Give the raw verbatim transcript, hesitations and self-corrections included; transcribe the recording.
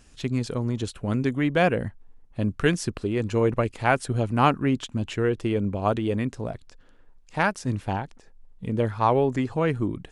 Aging is only just one degree better, and principally enjoyed by cats who have not reached maturity in body and intellect. Cats, in fact, in their howldehoyhood,